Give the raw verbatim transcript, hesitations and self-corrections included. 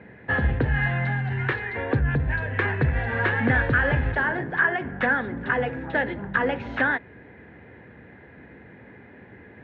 Now I like dollars, I like diamonds, I like studded, I like shine.